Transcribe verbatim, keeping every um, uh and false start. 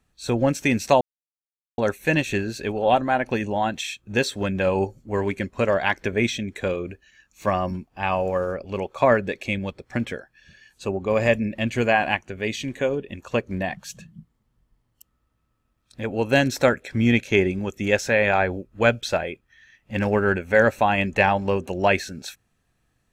So once the installer finishes, it will automatically launch this window where we can put our activation code from our little card that came with the printer. So we'll go ahead and enter that activation code and click Next. It will then start communicating with the S A I website in order to verify and download the license